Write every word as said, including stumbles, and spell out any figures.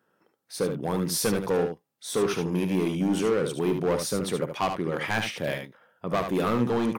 said one cynical social media user as Weibo censored a popular hashtag about the ongoing